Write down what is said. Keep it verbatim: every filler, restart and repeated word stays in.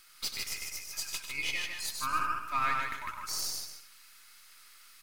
Species: Phoenician sperm-thigh tortoise.